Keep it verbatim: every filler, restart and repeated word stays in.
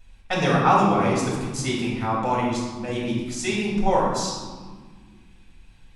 And there are other ways of conceiving how bodies may be exceeding porous